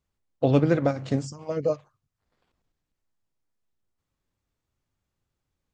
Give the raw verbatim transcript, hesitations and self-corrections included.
Olabilir belki insanlar da